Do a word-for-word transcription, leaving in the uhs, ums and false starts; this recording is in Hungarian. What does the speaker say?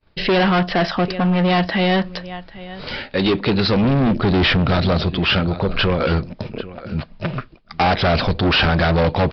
fél hatszázhatvan milliárd helyett. Egyébként ez a mi működésünk átláthatósága kapcsolat, átláthatóságával kapcsolatban